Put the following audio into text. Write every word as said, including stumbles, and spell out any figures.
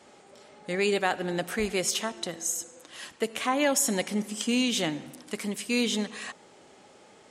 We read about them in the previous chapters. The chaos and the confusion, the confusion